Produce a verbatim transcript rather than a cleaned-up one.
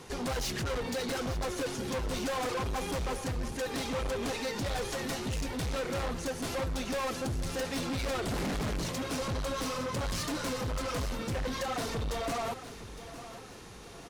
Aşkım ve yanıma sessiz oluyor. Olmasa da seni seviyorum her gece. Seni düşünüyorum, sessiz oluyor, sessiz sevilmiyor. Aşkım, aşkım, gel yanıma.